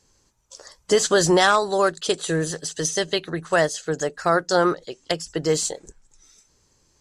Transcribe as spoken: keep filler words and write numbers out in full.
This was now Lord Kitchener's specific request for the Khartoum expedition.